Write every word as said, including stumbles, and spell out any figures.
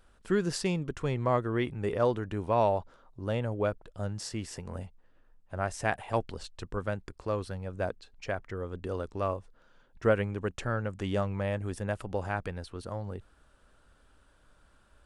Through the scene between Marguerite and the elder Duval, Lena wept unceasingly, and I sat helpless to prevent the closing of that chapter of idyllic love, dreading the return of the young man whose ineffable happiness was only